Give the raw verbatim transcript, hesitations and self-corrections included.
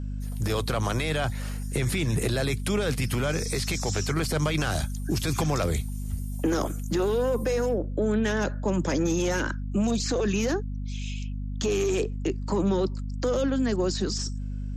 de otra manera. En fin, la lectura del titular es que Ecopetrol está envainada. ¿Usted cómo la ve? No, yo veo una compañía muy sólida que, como todos los negocios